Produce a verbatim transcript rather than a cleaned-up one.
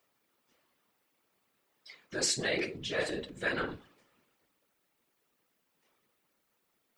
The snake jetted venom.